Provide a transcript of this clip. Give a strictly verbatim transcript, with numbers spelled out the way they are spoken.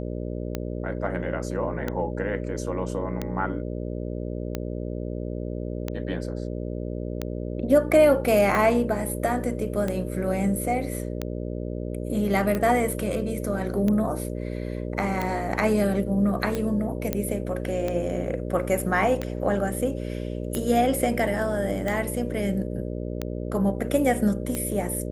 a estas generaciones, o crees que solo son un mal? ¿Qué piensas? Yo creo que hay bastante tipo de influencers y la verdad es que he visto algunos. Uh, hay alguno, hay uno que dice porque, porque es Mike o algo así, y él se ha encargado de dar siempre como pequeñas noticias